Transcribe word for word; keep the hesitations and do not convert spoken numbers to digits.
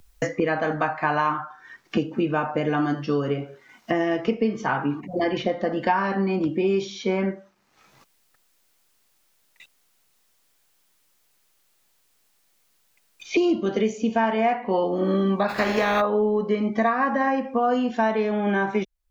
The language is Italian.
ispirata al baccalà che qui va per la maggiore. Eh, che pensavi? Una ricetta di carne, di pesce? Sì, potresti fare ecco un bacalhau d'entrata e poi fare una feccia